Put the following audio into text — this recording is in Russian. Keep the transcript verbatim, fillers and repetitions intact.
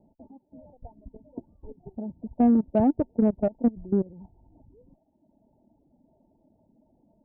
Расписание танцев в кинотеатре в Двери.